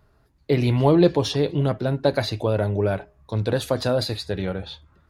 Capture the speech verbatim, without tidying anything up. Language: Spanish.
El inmueble posee una planta casi cuadrangular, con tres fachadas exteriores.